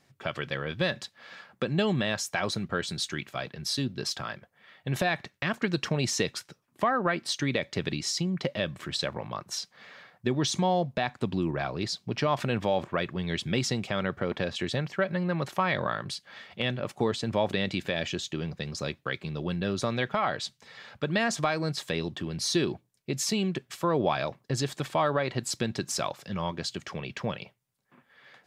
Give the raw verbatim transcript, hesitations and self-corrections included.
cover their event. But no mass thousand-person street fight ensued this time. In fact, after the twenty-sixth, far-right street activity seemed to ebb for several months. There were small Back the Blue rallies, which often involved right-wingers macing counter-protesters and threatening them with firearms, and, of course, involved anti-fascists doing things like breaking the windows on their cars. But mass violence failed to ensue. It seemed, for a while, as if the far-right had spent itself in August of twenty twenty.